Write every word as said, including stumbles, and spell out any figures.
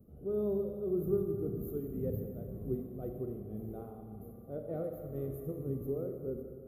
Well, it was really good to see the effort that we they put in, and um, our ex-command still needs work, but